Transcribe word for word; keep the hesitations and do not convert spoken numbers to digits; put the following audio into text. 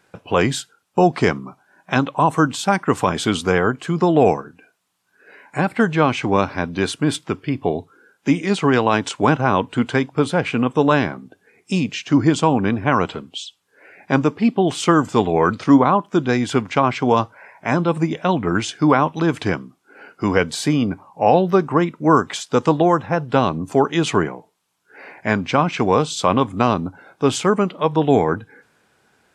that place Bochim, and offered sacrifices there to the Lord. After Joshua had dismissed the people, the Israelites went out to take possession of the land, each to his own inheritance. And the people served the Lord throughout the days of Joshua and of the elders who outlived him, who had seen all the great works that the Lord had done for Israel. And Joshua, son of Nun, the servant of the Lord,